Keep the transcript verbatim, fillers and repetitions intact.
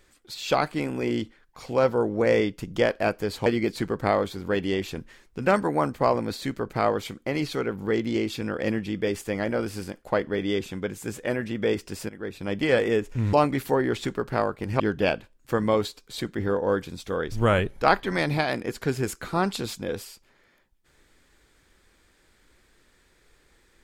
shockingly clever way to get at this whole, how do you get superpowers with radiation? The number one problem with superpowers from any sort of radiation or energy-based thing, I know this isn't quite radiation, but it's this energy-based disintegration idea, is mm. long before your superpower can help, you're dead for most superhero origin stories. Right. Doctor Manhattan, it's because his consciousness